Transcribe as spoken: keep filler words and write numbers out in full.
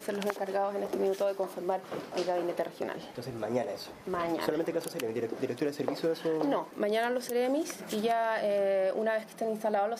Son los encargados en este minuto de conformar el gabinete regional. Entonces mañana eso. Mañana. ¿Solamente caso Ceremi? ¿Directora de servicio de eso? No, mañana los Ceremis y ya eh, una vez que estén instalados los